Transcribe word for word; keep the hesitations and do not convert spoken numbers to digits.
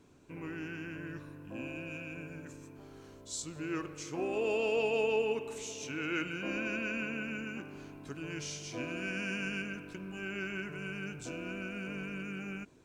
Сверчок в щели трещит, не видит.